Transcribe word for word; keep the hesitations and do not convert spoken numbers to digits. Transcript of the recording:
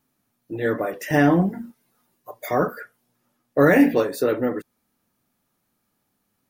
a nearby town, a park, or any place that I've never